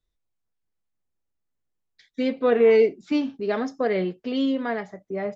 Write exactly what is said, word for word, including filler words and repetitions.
Sí, por el- sí, digamos por el clima, las actividades